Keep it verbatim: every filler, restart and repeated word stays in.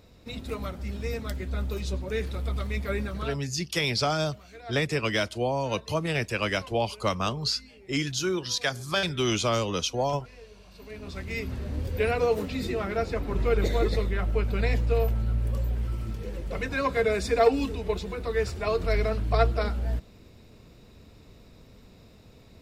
Après-midi, quinze heures, l'interrogatoire, le premier interrogatoire commence et il dure jusqu'à vingt-deux heures le soir. Leonardo, muchísimas gracias por todo el esfuerzo que has puesto en esto. También tenemos que agradecer a U T U, por supuesto, que es la otra gran pata